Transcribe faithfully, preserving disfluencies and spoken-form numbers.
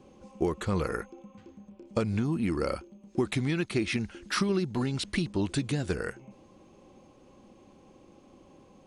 or color. A new era where communication truly brings people together.